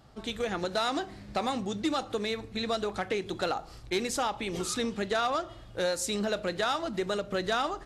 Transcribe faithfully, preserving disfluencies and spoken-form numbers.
කිකෝ හැමදාම තමන් බුද්ධිමත්ව මේ පිළිබඳව කටයුතු කළා. ඒ නිසා අපි මුස්ලිම් ප්‍රජාව, සිංහල ප්‍රජාව, දෙමළ ප්‍රජාව